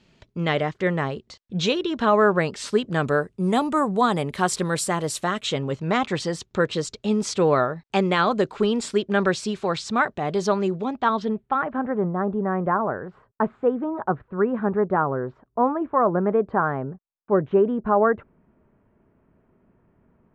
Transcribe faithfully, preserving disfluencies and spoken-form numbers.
Night after night, J D Power ranks Sleep Number number one in customer satisfaction with mattresses purchased in-store. And now the Queen Sleep Number C four Smart Bed is only one thousand five hundred ninety-nine dollars, a saving of three hundred dollars, only for a limited time. For J D Power